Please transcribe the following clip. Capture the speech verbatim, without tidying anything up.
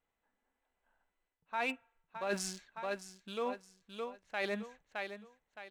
Hi, buzz, buzz, low, low, silence, silence, silence.